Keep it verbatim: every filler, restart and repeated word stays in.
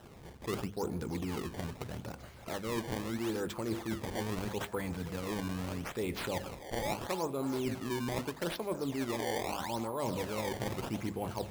So it's important that we do what we can to prevent that. Uh, very common injury, there are twenty-three thousand ankle sprains a day in the United States, so uh, some of them need, need medical care, some of them do go on their own, but we're always going to see people and help